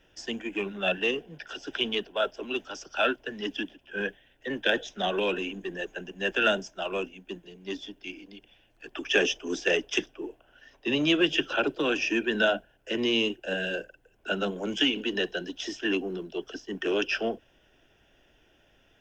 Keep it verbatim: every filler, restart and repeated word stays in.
생규 경날에 가스케니에 바점을 가서 갈 때 내주도 인 Dutch 나로를 인벤했는데 네덜란드 나로를 인벤 내주디 이니 독자시도 세 직도 되는 예배치 가르도 주변나 아니 어 단단 먼저 인벤했는데 치슬리고 놈도 그신 되어 총